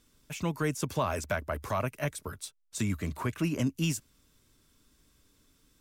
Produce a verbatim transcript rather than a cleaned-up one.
Professional-grade supplies backed by product experts, so you can quickly and easily...